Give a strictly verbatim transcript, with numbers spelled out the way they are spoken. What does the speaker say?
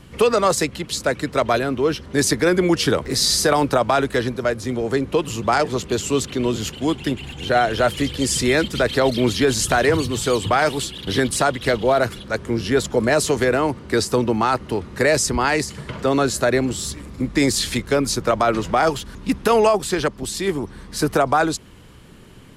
Toda a nossa equipe está aqui trabalhando hoje nesse grande mutirão. Esse será um trabalho que a gente vai desenvolver em todos os bairros. As pessoas que nos escutem já, já fiquem cientes. Daqui a alguns dias estaremos nos seus bairros. A gente sabe que agora, daqui a uns dias, começa o verão. A questão do mato cresce mais. Então nós estaremos intensificando esse trabalho nos bairros. E tão logo seja possível, esse trabalho